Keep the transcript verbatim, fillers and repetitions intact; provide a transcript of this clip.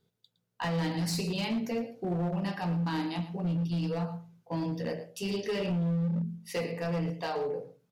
Al año siguiente hubo una campaña punitiva contra Thilgerimun cerca del Tauro.